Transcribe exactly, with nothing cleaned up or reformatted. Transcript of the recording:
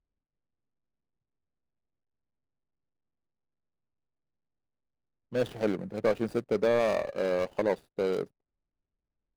ماشي حلو، من تلاتة وعشرين ستة ده آه خلاص.